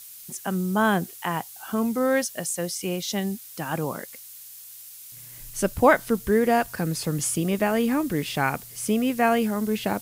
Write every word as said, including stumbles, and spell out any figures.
a month at homebrewers association dot org. Support for Brewed Up comes from Simi Valley Homebrew Shop. Simi Valley Homebrew Shop